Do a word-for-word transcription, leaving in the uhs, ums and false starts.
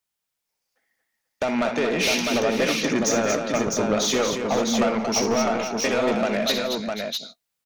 Tanmateix, la bandera utilitzada per la població als francos urbans era l'albanesa.